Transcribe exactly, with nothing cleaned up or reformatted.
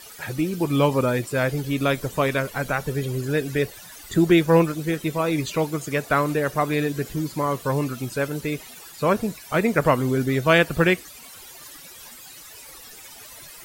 Khabib would love it, I'd say. I think he'd like to fight at, at that division. He's a little bit too big for one fifty-five. He struggles to get down there. Probably a little bit too small for one seventy. So I think I think there probably will be. If I had to predict,